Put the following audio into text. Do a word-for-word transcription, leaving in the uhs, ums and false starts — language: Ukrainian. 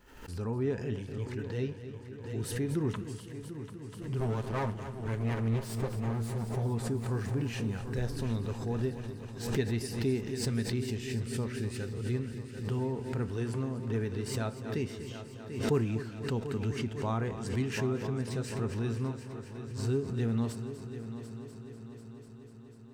Здоров'я літніх людей у співдружності. другого травня прем'єр-міністр оголосив про збільшення тесту на доходи з п'ятдесят сім тисяч сімсот шістдесят один до приблизно дев'яносто тисяч. Поріг, тобто дохід пари, збільшуватиметься з приблизно з дев'яноста